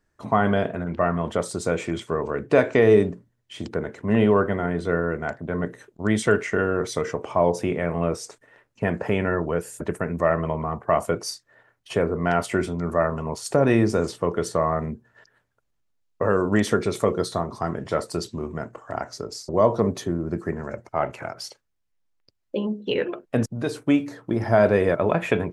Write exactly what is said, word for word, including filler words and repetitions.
climate and environmental justice issues for over a decade. She's been a community organizer, an academic researcher, a social policy analyst, campaigner with different environmental nonprofits. She has a master's in environmental studies that's focused on, her research is focused on climate justice movement praxis. Welcome to the Green and Red podcast. Thank you. And this week we had an election in